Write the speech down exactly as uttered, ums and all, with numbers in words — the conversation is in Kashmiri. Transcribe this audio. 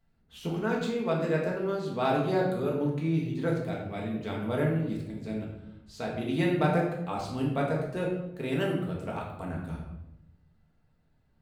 سُکھنا چھِ ونٛدٕ رٮ۪تن منٛز واریٛاہ غٲر مُلکی ہجرت کرن والٮ۪ن جانورن یِتھ کٔنۍ زَن سائبیرین بطخ، آسمٲنۍ بطخ تہٕ کرینن خٲطرٕ اکھ پناہ گاہ۔